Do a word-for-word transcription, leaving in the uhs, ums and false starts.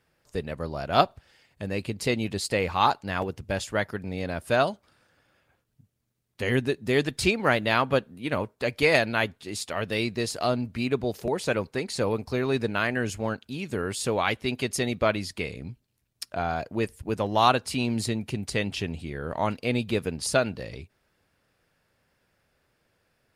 They never let up, and they continue to stay hot now with the best record in the N F L. They're the, they're the team right now, but, you know, again, I just, are they this unbeatable force? I don't think so, and clearly the Niners weren't either, so I think it's anybody's game uh, with, with a lot of teams in contention here on any given Sunday.